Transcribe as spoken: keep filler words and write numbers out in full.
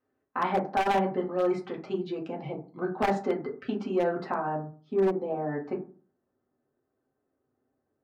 I had thought I had been really strategic and had requested P T O time here and there to